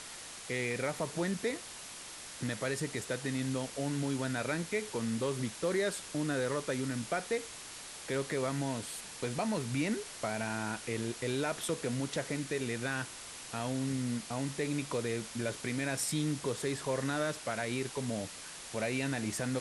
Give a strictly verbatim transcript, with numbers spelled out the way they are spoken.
Eh, Rafa Puente me parece que está teniendo un muy buen arranque con dos victorias, una derrota y un empate. Creo que vamos, pues vamos bien para el, el lapso que mucha gente le da a un, a un técnico de las primeras cinco o seis jornadas para ir como por ahí analizando